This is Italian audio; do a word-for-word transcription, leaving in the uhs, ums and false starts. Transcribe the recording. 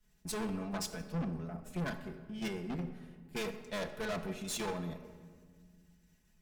Insomma, non mi aspetto nulla, fino a che ieri, che è per la precisione